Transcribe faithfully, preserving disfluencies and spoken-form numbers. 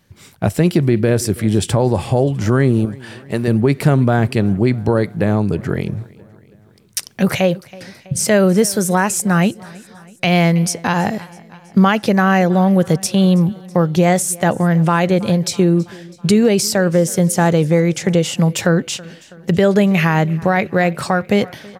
I think it'd be best if you just told the whole dream, and then we come back and we break down the dream. Okay. So this was last night, and uh, Mike and I, along with a team, were guests that were invited in to do a service inside a very traditional church. The building had bright red carpet